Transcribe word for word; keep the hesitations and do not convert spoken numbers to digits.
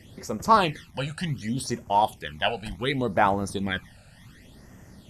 some time, but you can use it often. That will be way more balanced in my